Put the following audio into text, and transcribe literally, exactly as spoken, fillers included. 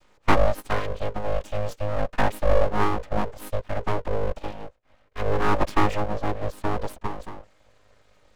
Almost time cable militaries knew were passing the wall to let the secret of our being came, and when all the treasure was at his full disposal.